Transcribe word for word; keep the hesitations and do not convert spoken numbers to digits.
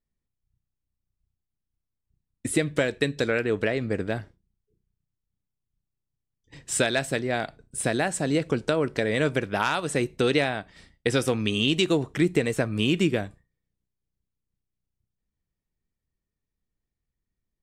Siempre atento al horario Prime, ¿verdad? Salah salía, Salah salía escoltado por carabineros, ¿verdad? Pues esa historia, esos son míticos, pues, Cristian, esas míticas.